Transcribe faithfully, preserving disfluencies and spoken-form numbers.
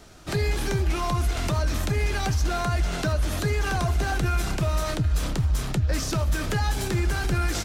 Riesengroß, weil es niederschneit, das ist Liebe auf der Rückbahn. Ich hoffe, wir werden nie mehr durch.